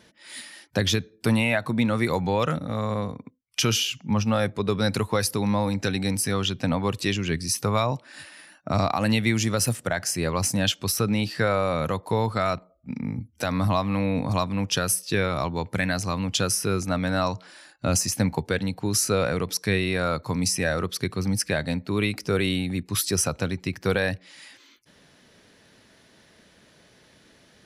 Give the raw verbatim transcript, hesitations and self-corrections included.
Takže to nie je akoby nový obor, čož možno je podobné trochu aj s tou umelou inteligenciou, že ten obor tiež už existoval, ale nevyužíva sa v praxi a vlastne až v posledných rokoch a tam hlavnú, hlavnú časť, alebo pre nás hlavnú časť znamenal systém Copernicus Európskej komisie a Európskej kozmickej agentúry, ktorý vypustil satelity, ktoré